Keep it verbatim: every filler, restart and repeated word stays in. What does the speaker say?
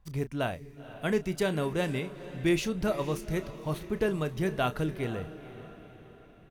घेतलाय आणि तिच्या नवऱ्याने बेशुद्ध अवस्थेत हॉस्पिटलमध्ये दाखल केलंय.